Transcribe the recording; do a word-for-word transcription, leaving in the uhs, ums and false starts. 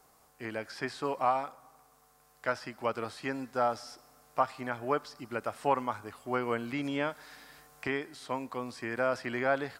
el acceso a casi cuatrocientas páginas web y plataformas de juego en línea que son consideradas ilegales